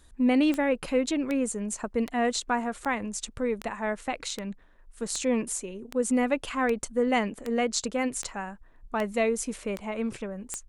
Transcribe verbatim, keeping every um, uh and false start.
Many very cogent reasons have been urged by her friends to prove that her affection for Struensee was never carried to the length alleged against her by those who feared her influence.